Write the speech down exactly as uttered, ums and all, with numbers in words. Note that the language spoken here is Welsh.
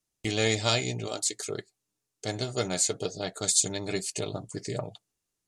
I leihau unrhyw ansicrwydd, penderfynais y byddai cwestiwn enghreifftiol yn fuddiol